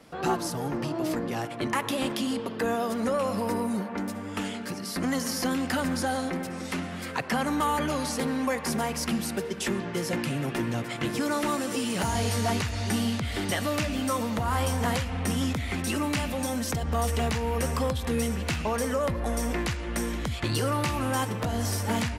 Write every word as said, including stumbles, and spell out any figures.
Pop song people forgot, and I can't keep a girl, no. Cause as soon as the sun comes up, I cut them all loose and work's my excuse. But the truth is I can't open up. And you don't wanna be high like me, never really knowing why like me. You don't ever wanna step off that roller coaster and be all alone. And you don't wanna ride the bus like